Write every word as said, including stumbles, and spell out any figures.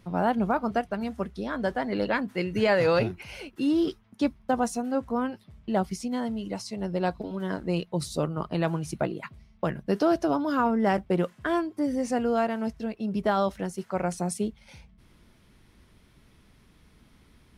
nos va a dar, nos va a contar también por qué anda tan elegante el día de hoy y qué está pasando con la Oficina de Migraciones de la comuna de Osorno en la municipalidad. Bueno, de todo esto vamos a hablar, pero antes de saludar a nuestro invitado Francisco Razzasi,